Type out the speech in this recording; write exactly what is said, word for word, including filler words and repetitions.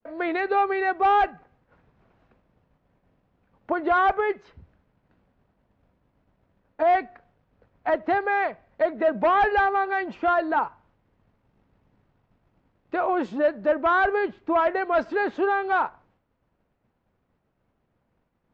महीने दो महीने बाद पंजाब एक इत्थे में एक दरबार लावांगा इंशाअल्लाह ते उस दरबार में तुहाडे मसले सुनांगा।